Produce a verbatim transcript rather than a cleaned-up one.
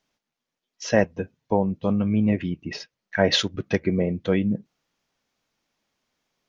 Sed ponton mi ne vidis, kaj subtegmentojn.